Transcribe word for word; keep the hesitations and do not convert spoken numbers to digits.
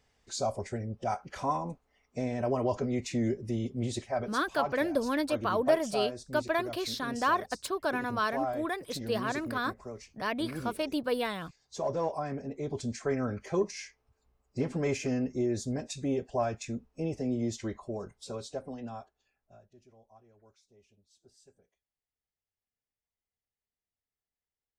software training dot com. And I want to welcome you to the Music Habits मां कपड़न धोअण जे powder जे कपड़न खे शानदार अच्छो करण वारन कूड़न इश्तिहारन खां ॾाढी खफ़े थी पई आहियां. So although I'm an Ableton trainer and coach, the information is meant to be applied to anything you use to record. So it's definitely not uh, digital audio workstation specific.